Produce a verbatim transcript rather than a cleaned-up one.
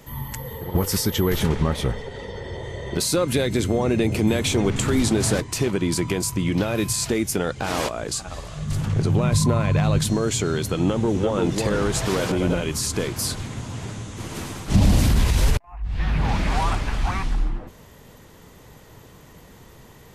What's the situation with Mercer? The subject is wanted in connection with treasonous activities against the United States and our allies. As of last night, Alex Mercer is the number one number terrorist one. threat in the United States.